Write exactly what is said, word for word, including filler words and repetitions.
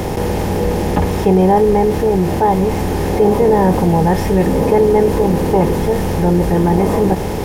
generalmente en pares, tienden a acomodarse verticalmente en perchas, donde permanecen